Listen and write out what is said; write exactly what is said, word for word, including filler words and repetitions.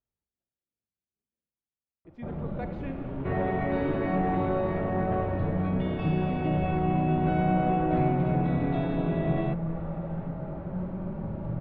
It's either perfection.